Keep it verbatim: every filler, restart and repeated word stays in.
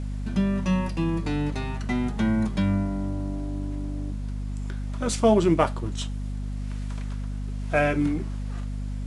That's forwards and backwards. Um,